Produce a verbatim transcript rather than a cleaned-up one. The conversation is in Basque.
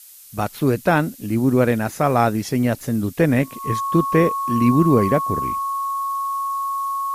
Batzuetan, liburuaren azala diseinatzen dutenek ez dute liburua irakurri.